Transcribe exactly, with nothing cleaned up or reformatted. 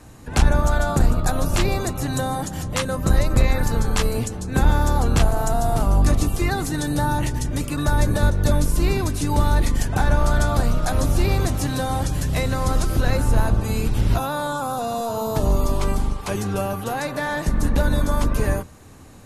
I don't wanna wait, I don't seem it to know. Ain't no playing games with me, no, no. Got your feels in a knot, make your mind up, don't see what you want. I don't wanna wait, I don't seem it to know. Ain't no other place I'd be, oh. How you love like that, tu donnes mon cœur.